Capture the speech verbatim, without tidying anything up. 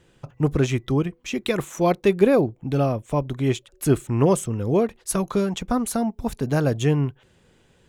nu prăjituri și e chiar foarte greu de la faptul că ești țâfnos uneori sau că începeam să am pofte de alea gen